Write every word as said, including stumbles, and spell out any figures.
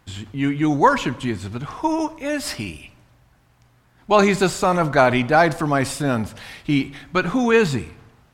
You, you worship Jesus, but who is he? Well, he's the Son of God. He died for my sins. He, but who is he?